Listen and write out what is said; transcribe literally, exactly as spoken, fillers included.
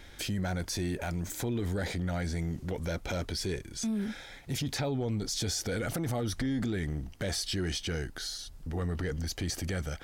humanity and full of recognizing what their purpose is. Mm. If you tell one that's just that, I think if I was Googling best Jewish jokes when we were getting this piece together,